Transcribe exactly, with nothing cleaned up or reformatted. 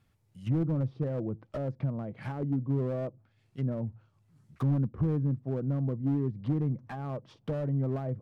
you're going to share with us kind of like how you grew up, you know, going to prison for a number of years, getting out, starting your life